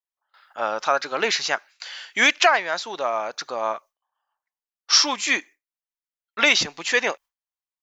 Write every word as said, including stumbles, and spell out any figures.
呃它的这个类实现。由于占元素的这个数据类型不确定，